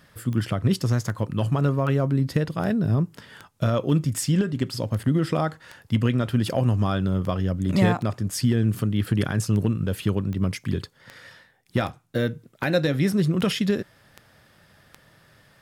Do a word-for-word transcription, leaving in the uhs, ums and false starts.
Flügelschlag nicht. Das heißt, da kommt nochmal eine Variabilität rein. Ja. Und die Ziele, die gibt es auch bei Flügelschlag, die bringen natürlich auch nochmal eine Variabilität ja. nach den Zielen von die, für die einzelnen Runden, der vier Runden, die man spielt. Ja, äh, einer der wesentlichen Unterschiede